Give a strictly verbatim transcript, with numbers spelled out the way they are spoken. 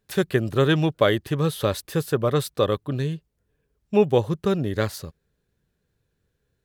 ସ୍ୱାସ୍ଥ୍ୟ କେନ୍ଦ୍ରରେ ମୁଁ ପାଇଥିବା ସ୍ୱାସ୍ଥ୍ୟସେବାର ସ୍ତରକୁ ନେଇ ମୁଁ ବହୁତ ନିରାଶ।